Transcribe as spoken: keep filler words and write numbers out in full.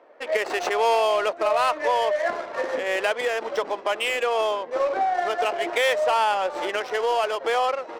Que se llevó los trabajos, eh, la vida de muchos compañeros, nuestras riquezas y nos llevó a lo peor.